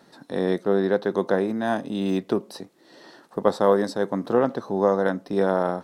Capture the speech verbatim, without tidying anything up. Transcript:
eh, clorhidrato de cocaína y Tutsi. Fue pasado a audiencia de control ante juzgado de garantía